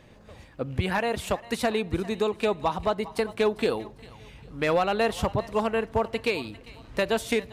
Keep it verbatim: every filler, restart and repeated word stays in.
বিহারের শক্তিশালী বিরোধী দলকেও বাহবা দিচ্ছেন কেউ কেউ। মেওয়ালালের শপথ গ্রহণের পর থেকেই তেজস্বীর